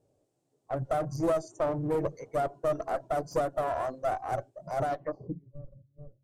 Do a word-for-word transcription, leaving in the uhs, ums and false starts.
Artaxias founded Capital Artaxata on the Arachas River near